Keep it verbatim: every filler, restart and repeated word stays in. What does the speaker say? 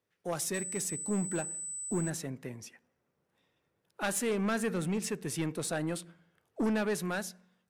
o hacer que se cumpla una sentencia. Hace más de dos mil setecientos años, una vez más,